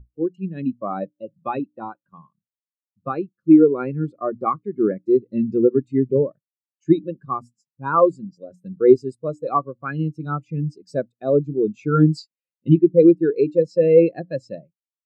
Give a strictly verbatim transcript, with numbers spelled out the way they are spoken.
fourteen ninety-five at Byte dot com. Byte clear aligners are doctor-directed and delivered to your door. Treatment costs thousands less than braces, plus they offer financing options, accept eligible insurance, and you can pay with your H S A, F S A.